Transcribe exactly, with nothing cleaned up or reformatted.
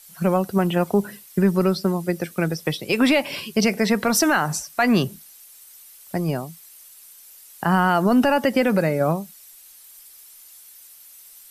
obchodoval tu manželku, kdyby v budoucnu mohl být trošku nebezpečný. Jakože je řekl, takže prosím vás, paní, paní jo. A on teda teď je dobrý, jo.